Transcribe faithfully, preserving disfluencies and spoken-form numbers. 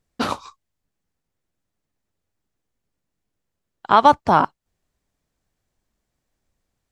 아바타.